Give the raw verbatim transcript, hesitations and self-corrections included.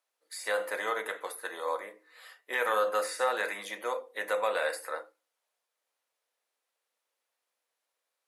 sia anteriori che posteriori, erano ad assale rigido ed a balestra.